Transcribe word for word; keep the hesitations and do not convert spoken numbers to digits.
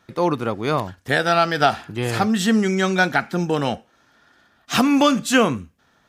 떠오르더라고요. 대단합니다. 예. 삼십육 년간 같은 번호 한 번쯤